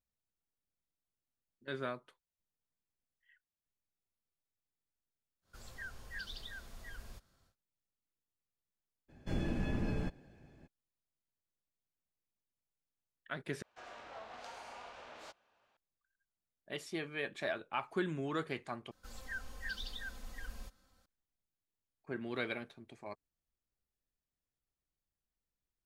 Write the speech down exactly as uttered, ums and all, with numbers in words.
Esatto. Anche se eh sì, è vero, cioè ha quel muro che è tanto. Quel muro è veramente tanto forte.